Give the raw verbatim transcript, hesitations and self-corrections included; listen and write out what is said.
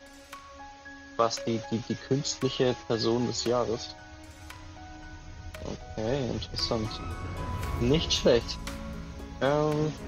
Was die, die, die künstliche Person des Jahres. Okay, interessant. Nicht schlecht. Ähm,